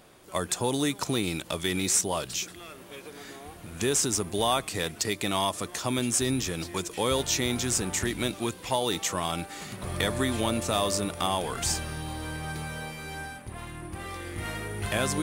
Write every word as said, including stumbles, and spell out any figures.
are totally clean of any sludge. This is a blockhead taken off a Cummins engine with oil changes and treatment with Polytron every one thousand hours. As we